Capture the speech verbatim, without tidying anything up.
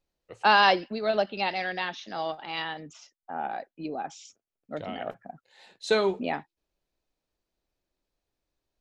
Uh, we were looking at international and uh, U S, North Got America. It. So yeah.